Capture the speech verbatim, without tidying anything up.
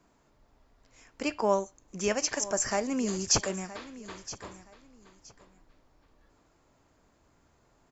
прикол девочка с пасхальными яичками